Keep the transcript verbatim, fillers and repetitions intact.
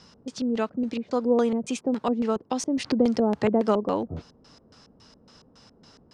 šiestimi rokmi prišlo kvôli nacistom o život osem študentov a pedagógov.